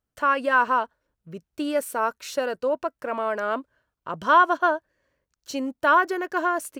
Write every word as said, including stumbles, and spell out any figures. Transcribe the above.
संस्थायाः वित्तीयसाक्षरतोपक्रमाणाम् अभावः चिन्ताजनकः अस्ति।